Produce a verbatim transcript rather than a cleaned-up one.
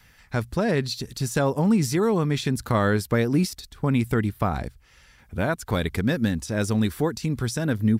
have pledged to sell only zero-emissions cars by at least twenty thirty-five. That's quite a commitment, as only fourteen percent of new